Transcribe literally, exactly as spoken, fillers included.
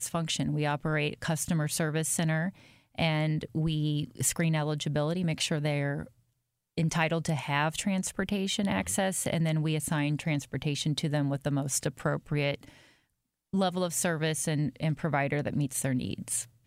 function. We operate customer service center, and we screen eligibility, make sure they're entitled to have transportation access, and then we assign transportation to them with the most appropriate level of service and, and provider that meets their needs.